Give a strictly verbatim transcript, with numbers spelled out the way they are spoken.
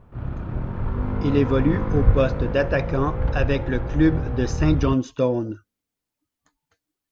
Il évolue au poste d'attaquant avec le club de Saint Johnstone.